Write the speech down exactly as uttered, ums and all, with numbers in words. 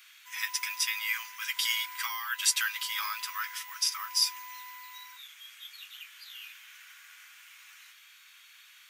hit continue with a keyed car. Just turn the key on until right before it starts.